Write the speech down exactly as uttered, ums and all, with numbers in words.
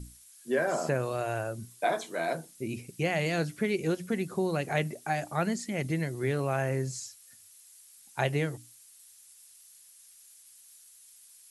Yeah. So um, that's rad. Yeah, yeah, it was pretty. It was pretty cool. Like I, I honestly, I didn't realize. I didn't